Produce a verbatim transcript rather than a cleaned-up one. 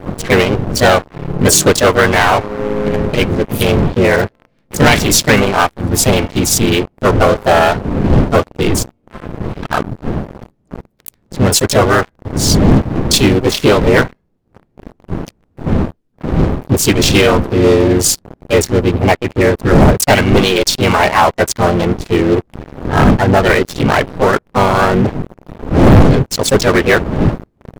screaming. So I'm going to switch over now and make the ping here. So I'm actually streaming off of the same P C for both, uh, both of these. Um, so I'm going to switch over to the shield here. You can see the shield is basically being connected here through, uh, it's got a mini H D M I out that's going into uh, another H D M I port on, so I'll switch over here.